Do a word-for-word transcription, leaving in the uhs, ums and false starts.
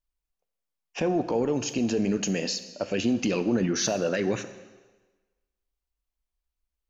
Feu-ho coure uns quinze minuts més, afegint-hi alguna llossada d'aigua freda.